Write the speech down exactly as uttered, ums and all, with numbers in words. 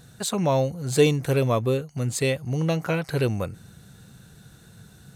बे समाव जैन धोरोमाबो मोनसे मुंदांखा धोरोममोन।